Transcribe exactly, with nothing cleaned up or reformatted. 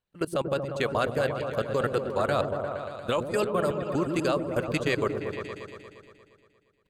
సంపాదించే మార్గాన్ని కనుగొనడం ద్వారా ద్రవ్యోల్బణం పూర్తిగా భర్తీ చేయబడుతుంది.